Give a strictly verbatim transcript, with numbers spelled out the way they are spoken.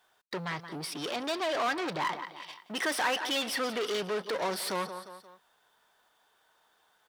to Matthew C. And then I honor that because our kids will be able to also